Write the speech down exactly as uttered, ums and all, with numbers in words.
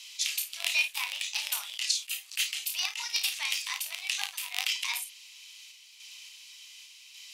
through their talent and knowledge. P M Modi defined Atmanirbhar Bharat as